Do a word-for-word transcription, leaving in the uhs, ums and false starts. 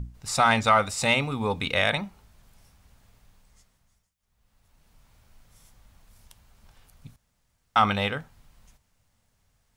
The signs are the same, we will be adding. Denominator.